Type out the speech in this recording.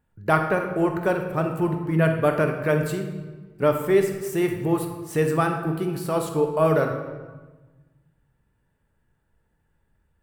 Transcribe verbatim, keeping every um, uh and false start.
doctor Oetker FunFood peanut butter crunchy र face सेफबोस Schezwan cooking ससको order